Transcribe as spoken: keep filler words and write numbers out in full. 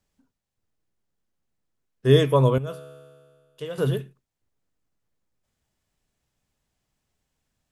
Sí, cuando vengas, ¿qué ibas a decir?